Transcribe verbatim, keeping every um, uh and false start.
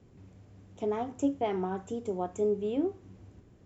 can I take the M R T to Watten View